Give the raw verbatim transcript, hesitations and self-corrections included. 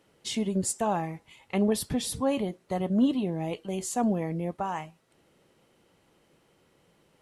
shooting star and was persuaded that a meteorite lay somewhere nearby.